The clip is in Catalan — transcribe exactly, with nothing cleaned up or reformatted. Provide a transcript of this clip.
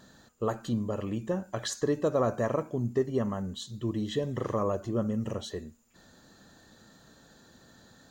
La kimberlita extreta de la terra conté diamants d'origen relativament recent.